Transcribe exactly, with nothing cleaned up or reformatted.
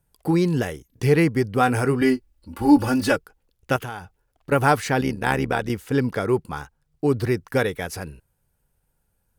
क्विनलाई धेरै विद्वानहरूले भूभञ्जक तथा प्रभावशाली नारीवादी फिल्मका रूपमा उद्धृत गरेका छन्।